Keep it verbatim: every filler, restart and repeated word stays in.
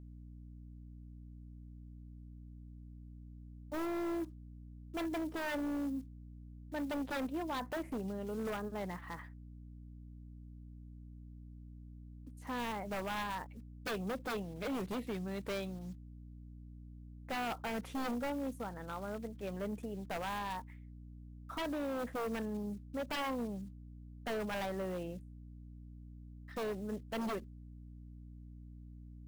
อืมมันเป็นเกมมันเป็นเกมที่วัดด้วยฝีมือล้วนๆเลยนะคะใช่แบบว่าเก่งไม่เก่งก็อยู่ที่ฝีมือตัวเองก็เออทีมก็มีส่วนอ่ะเนาะมันก็เป็นเกมเล่นทีมแต่ว่าข้อดีคือมันไม่ต้องเติมอะไรเลยคือมันมันหยุด